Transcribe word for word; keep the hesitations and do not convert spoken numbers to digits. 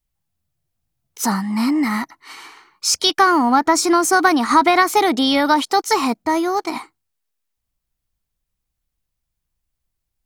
残念ね。指揮官を私のそばにはべらせる理由が一つ減ったようで。